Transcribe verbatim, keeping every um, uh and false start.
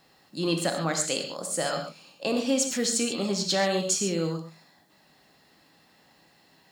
you need something more stable. So in his pursuit, in his journey to